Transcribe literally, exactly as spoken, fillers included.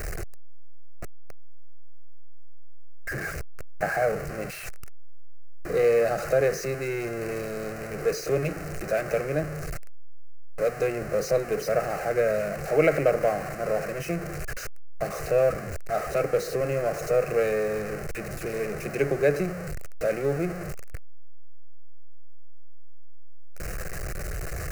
هحاول ماشي. إيه هختار يا سيدي بسوني بتاع انتر ميلان. الواد ده يبقى صلب بصراحة حاجة. هقول لك الأربعة مرة واحدة ماشي. هختار هختار بسوني وهختار فيدريكو جاتي بتاع اليوفي.